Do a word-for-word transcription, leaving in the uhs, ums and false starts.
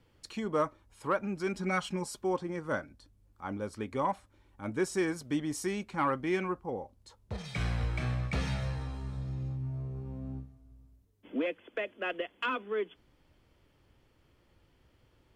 Cuba threatens international sporting event. I'm Leslie Goff, and this is B B C Caribbean Report. We expect that the average